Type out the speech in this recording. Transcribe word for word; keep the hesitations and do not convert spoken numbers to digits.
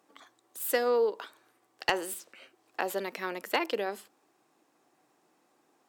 So, as as an account executive,